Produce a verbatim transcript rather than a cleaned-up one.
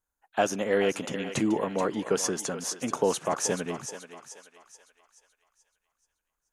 as an area containing two or more ecosystems in close proximity.